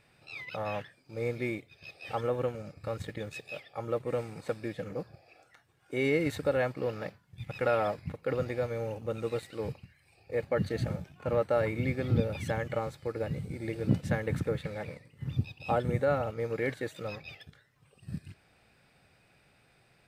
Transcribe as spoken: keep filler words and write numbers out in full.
Mainly Amalapuram constituency Amalapuram sub డివిజన్లో ఏ ఏ ఇసుక ర్యాంపులు ఉన్నాయి అక్కడ పక్కడబందిగా మేము బందోబస్తులు ఏర్పాటు చేసాము. తర్వాత ఇల్లీగల్ శాండ్ ట్రాన్స్పోర్ట్ కానీ ఇల్లీగల్ శాండ్ ఎక్స్కవేషన్ కానీ వాళ్ళ మీద మేము రేడ్ చేస్తున్నాము.